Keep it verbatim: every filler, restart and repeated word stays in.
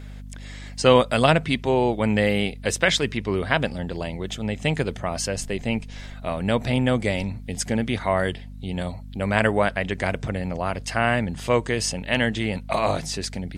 So a lot of people, when they, especially people who haven't learned a language, when they think of the process, they think, oh, no pain, no gain. It's going to be hard. You know, no matter what, I just got to put in a lot of time and focus and energy, and oh, it's just going to be